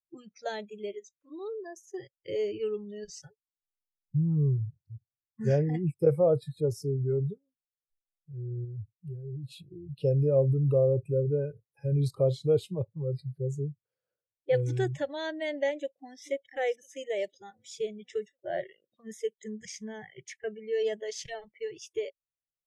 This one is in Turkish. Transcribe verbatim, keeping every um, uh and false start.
uykular dileriz. Bunu nasıl e, yorumluyorsun? Hmm. Yani ilk defa açıkçası gördüm. Ee, yani hiç kendi aldığım davetlerde henüz karşılaşmadım açıkçası. Ya bu da tamamen bence konsept kaygısıyla yapılan bir şey. Yani çocuklar konseptin dışına çıkabiliyor ya da şey yapıyor işte